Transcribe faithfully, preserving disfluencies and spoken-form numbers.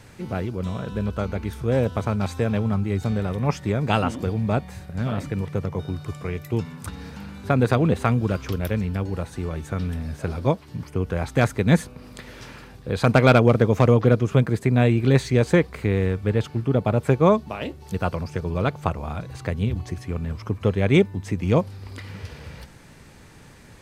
Bai, bueno, denotak dakizue, pasan astean egun handia izan dela Donostian, galazko egun bat, eh, azken urteetako kultur proiektu, zan dezagun, esanguratsuenaren inaugurazioa izan zelako, uste dute, aste azkenez. Santa Clara Uharteko faro aukeratu zuen Cristina Iglesiasek e, bere eskultura paratzeko, bai. Eta Donostiako udalak faroa eskaini, utzi zion euskultoreari, utzi dio.